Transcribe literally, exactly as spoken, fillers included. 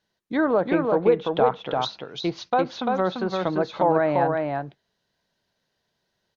You're looking, You're looking for witch, for witch doctors. doctors. He spoke, he spoke some verses, some verses from the Koran. From the Koran.